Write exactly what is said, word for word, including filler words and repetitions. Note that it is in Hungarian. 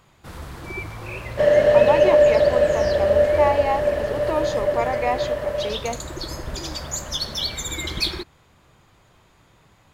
A nagyapja folytatta munkáját, az utolsó faragásokat végezte.